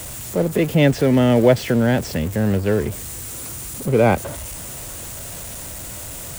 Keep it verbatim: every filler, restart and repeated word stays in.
But a big, handsome uh, western rat snake here in Missouri. Look at that.